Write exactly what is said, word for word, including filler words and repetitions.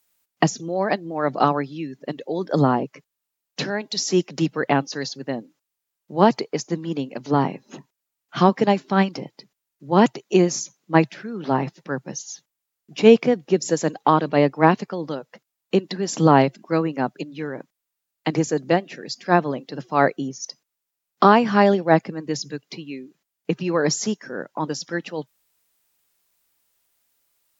as more and more of our youth and old alike turn to seek deeper answers within. What is the meaning of life? How can I find it? What is my true life purpose? Jacob gives us an autobiographical look into his life growing up in Europe and his adventures traveling to the Far East. I highly recommend this book to you if you are a seeker on the spiritual